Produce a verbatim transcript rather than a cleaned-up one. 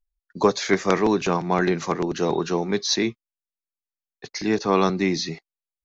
Godfrey Farrugia, Marlene Farrugia u Joe Mizzi, it-tlieta Olandiżi.